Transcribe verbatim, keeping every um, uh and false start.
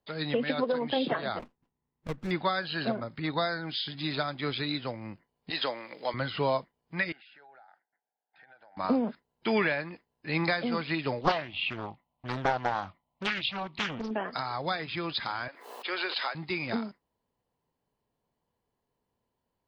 对，你们要珍惜啊。闭关是什么？嗯、闭关实际上就是一种一种我们说内修啦，听得懂吗？嗯。渡人应该说是一种外修，嗯、明白吗？内修定，明白啊，外修禅，就是禅定呀。嗯